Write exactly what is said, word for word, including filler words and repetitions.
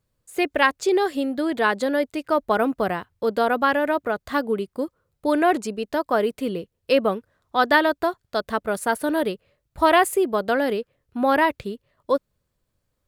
ସେ ପ୍ରାଚୀନ ହିନ୍ଦୁ ରାଜନୈତିକ ପରମ୍ପରା ଓ ଦରବାରର ପ୍ରଥାଗୁଡ଼ିକୁ ପୁନର୍ଜୀବିତ କରିଥିଲେ ଏବଂ ଅଦାଲତ ତଥା ପ୍ରଶାସନରେ ଫରାସୀ ବଦଳରେ ମରାଠୀ ଓ